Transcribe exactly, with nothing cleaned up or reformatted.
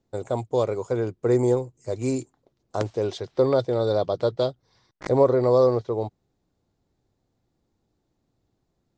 el campo a recoger el premio y aquí, ante el sector nacional de la patata, hemos renovado nuestro compromiso